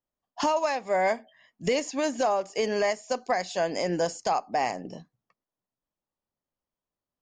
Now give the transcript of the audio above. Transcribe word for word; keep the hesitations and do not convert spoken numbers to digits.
However, this results in less suppression in the stopband.